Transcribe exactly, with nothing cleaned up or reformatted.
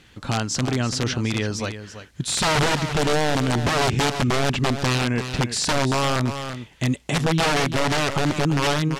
Cons. Somebody on social media is like, it's so hard to get in, and I really hate the management there, and it takes so long. And every year I go there, I'm in line